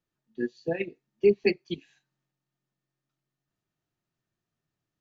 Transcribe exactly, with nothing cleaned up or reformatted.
de seuil d'effectif.